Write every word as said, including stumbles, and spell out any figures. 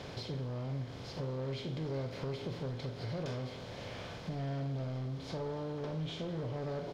around, so I should do that first before I took the head off. And um, so let me show you how that